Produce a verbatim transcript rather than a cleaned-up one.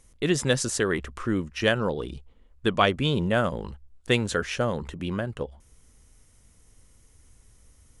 It is necessary to prove generally that by being known, things are shown to be mental.